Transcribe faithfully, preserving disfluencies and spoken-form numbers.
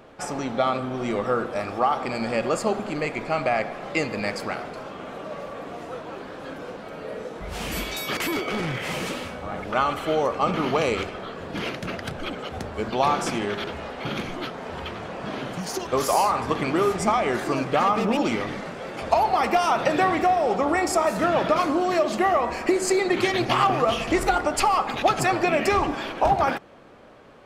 To leave Don Julio hurt and rocking in the head. Let's hope he can make a comeback in the next round. All right, round four underway. Good blocks here. Those arms looking really tired from Don Julio. Oh my God, and there we go, the ringside girl, Don Julio's girl. He seemed to getting power up. He's got the top. What's him gonna do? Oh my